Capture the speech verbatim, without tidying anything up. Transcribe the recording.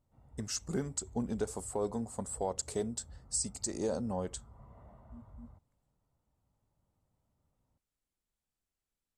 Im Sprint und in der Verfolgung von Ford Kent siegte er erneut.